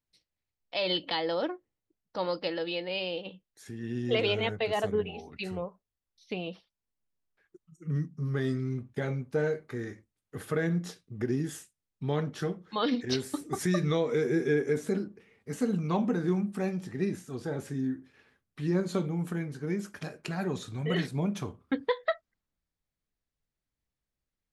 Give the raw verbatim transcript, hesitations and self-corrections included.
El calor, como que lo viene, Sí, le lo viene a debe pegar pesar mucho. durísimo. Sí. M- Me encanta que French Gris Moncho Mucho. es, sí, no, eh, eh, eh, es el, es el nombre de un French Gris. O sea, si pienso en un French Gris, cla- claro, su nombre es Moncho.